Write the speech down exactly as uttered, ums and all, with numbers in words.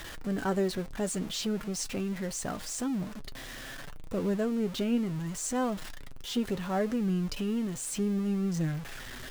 When others were present, she would restrain herself somewhat, but with only Jane and myself, she could hardly maintain a seemly reserve.